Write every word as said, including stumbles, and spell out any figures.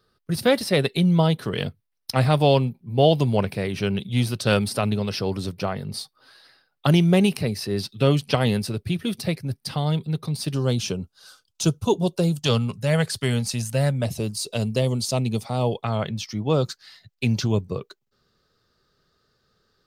But it's fair to say that in my career, I have on more than one occasion used the term standing on the shoulders of giants. And in many cases, those giants are the people who've taken the time and the consideration to put what they've done, their experiences, their methods, and their understanding of how our industry works into a book.